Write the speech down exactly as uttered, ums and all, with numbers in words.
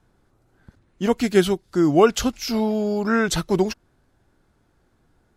이렇게 계속 그 월 첫 주를 자꾸 농